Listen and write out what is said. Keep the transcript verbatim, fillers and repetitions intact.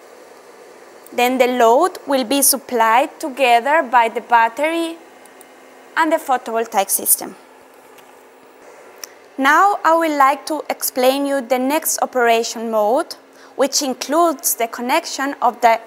Then the load will be supplied together by the battery and the photovoltaic system. Now I would like to explain you the next operation mode, which includes the connection of the